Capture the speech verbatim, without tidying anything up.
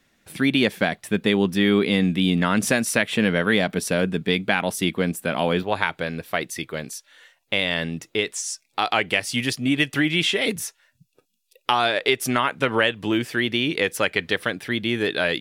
three D effect that they will do in the nonsense section of every episode, the big battle sequence that always will happen, the fight sequence. And it's, uh, I guess you just needed three D shades. Uh, it's not the red blue three D. It's like a different three D that uh,